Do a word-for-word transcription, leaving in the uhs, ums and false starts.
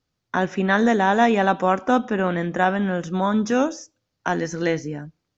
Al final de l'ala hi ha la porta per on entraven els monjos a l'església.